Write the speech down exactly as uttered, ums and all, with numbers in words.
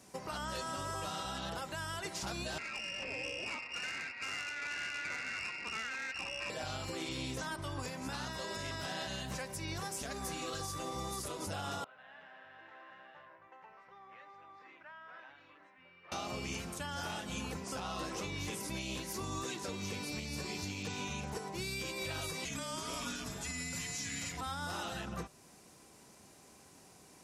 A v dáliční za touhy mé, však cíle snů jsou vzdálené. Báhovým přáním toužím smít svůj, toužím smít svůj žít. Jít krásným pánem.